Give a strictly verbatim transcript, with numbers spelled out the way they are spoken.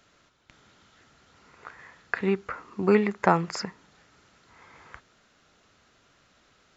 клип были танцы